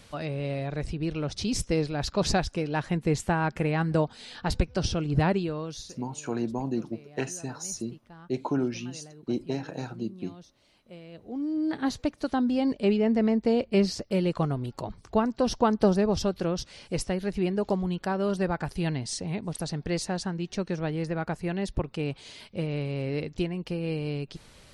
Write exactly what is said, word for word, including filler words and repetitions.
eh, recibir los chistes, las cosas que la gente está creando, aspectos solidarios. Eh, sur les bancs des groupes S R C, écologistes et R R D P. Eh, un aspecto también, evidentemente, es el económico. ¿Cuántos, cuántos de vosotros estáis recibiendo comunicados de vacaciones? ¿eh? Vuestras empresas han dicho que os vayáis de vacaciones porque eh, tienen que